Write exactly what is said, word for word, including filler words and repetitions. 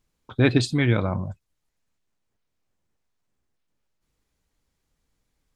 Kutaya teslim ediyor adamlar.